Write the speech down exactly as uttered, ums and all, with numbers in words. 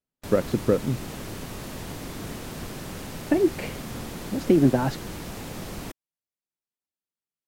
Brexit Britain? I think, what Stephen's asked